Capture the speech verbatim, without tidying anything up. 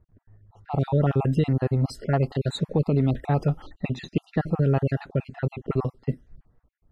Spetta ora all'azienda dimostrare che la sua quota di mercato è giustificata dalla reale qualità dei prodotti.